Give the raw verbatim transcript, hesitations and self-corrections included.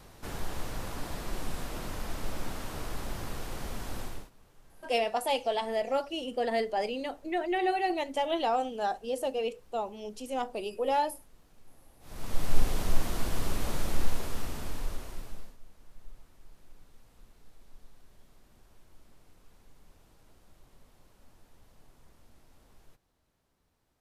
Que me pasa que con las de Rocky y con las del Padrino no, no logro engancharles la onda. Y eso que he visto muchísimas películas.